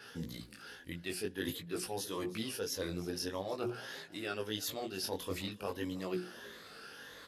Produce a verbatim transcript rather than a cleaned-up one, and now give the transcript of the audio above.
Une défaite de l'équipe de France de rugby face à la Nouvelle-Zélande et un envahissement des centres-villes par des minorités.